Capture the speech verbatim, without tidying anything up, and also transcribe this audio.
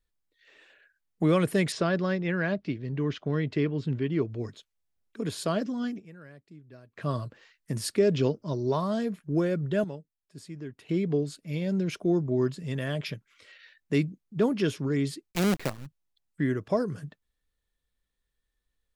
We want to thank Sideline Interactive, indoor scoring tables and video boards. Go to sideline interactive dot com and schedule a live web demo to see their tables and their scoreboards in action. They don't just raise income for your department.